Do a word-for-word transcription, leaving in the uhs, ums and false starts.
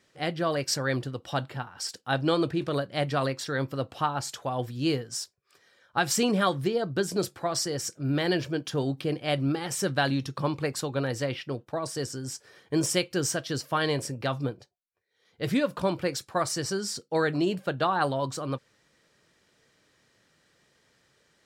Agile X R M to the podcast. I've known the people at Agile X R M for the past twelve years. I've seen how their business process management tool can add massive value to complex organizational processes in sectors such as finance and government. If you have complex processes or a need for dialogues on the